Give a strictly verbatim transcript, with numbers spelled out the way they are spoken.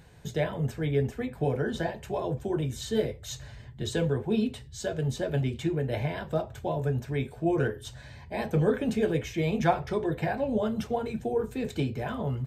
Down three and three quarters at twelve forty-six. December wheat, seven seventy-two and a half, up twelve and three quarters. At the Mercantile Exchange, October cattle, one twenty-four fifty, down